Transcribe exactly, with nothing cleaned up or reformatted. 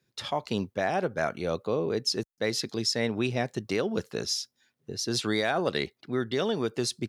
talking bad about Yoko. It's it's basically saying we have to deal with this. This is reality. We're dealing with this